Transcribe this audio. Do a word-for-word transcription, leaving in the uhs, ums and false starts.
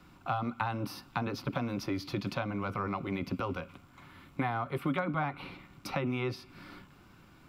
um, and, and its dependencies to determine whether or not we need to build it. Now, if we go back ten years,